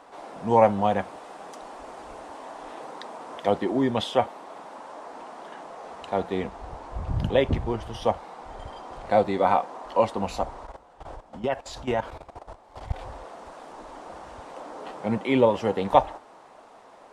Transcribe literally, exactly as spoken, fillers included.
nuoren maiden. Käytiin uimassa. Käytiin leikkipuistossa. Käytiin vähän ostamassa jätskiä. Ja nyt illalla syötiin kat.